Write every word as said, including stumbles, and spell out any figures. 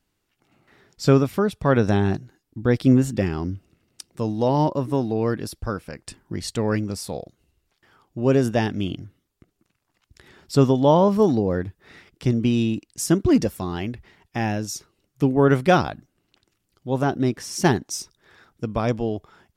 So the first part of that, breaking this down, the law of the Lord is perfect, restoring the soul. What does that mean? So the law of the Lord can be simply defined as the Word of God. Well, that makes sense. The Bible